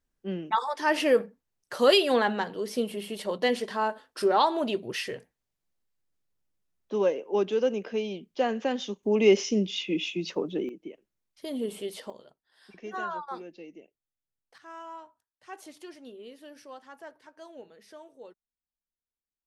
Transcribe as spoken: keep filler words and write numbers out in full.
嗯，然后它是可以用来满足兴趣需求，但是它主要目的不是。对，我觉得你可以暂暂时忽略兴趣需求这一点。兴趣需求的，你可以暂时忽略这一点。它它其实就是你的意思是说，它在它跟我们生活